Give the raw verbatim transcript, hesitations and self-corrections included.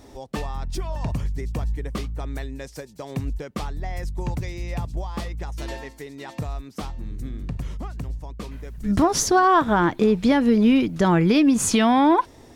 pour toi, tcho. Dis-toi qu'une fille comme elle ne se dompte pas, laisse courir, boire, car ça devait finir comme ça. Mm-hmm. Un nom fantôme de plus. Bonsoir et bienvenue dans l'émission